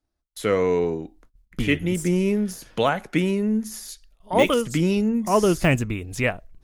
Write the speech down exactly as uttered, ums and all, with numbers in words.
So beans. Kidney beans, black beans, all mixed those, beans, all those kinds of beans. Yeah.